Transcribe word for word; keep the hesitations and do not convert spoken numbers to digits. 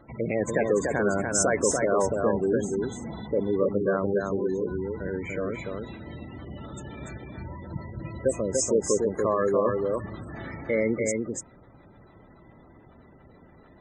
And it's got those kind of cycle cell fenders that move up and down down the wheel. Very sharp. Definitely a slick looking car though. And, and just